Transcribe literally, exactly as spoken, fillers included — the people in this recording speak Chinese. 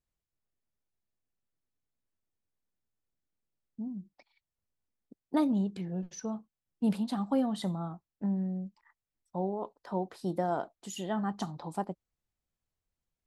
嗯，那你比如说，你平常会用什么？嗯，头头皮的，就是让它长头发的